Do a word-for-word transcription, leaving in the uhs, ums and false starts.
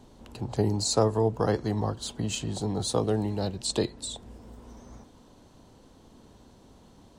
It contains several brightly marked species in the southern United States.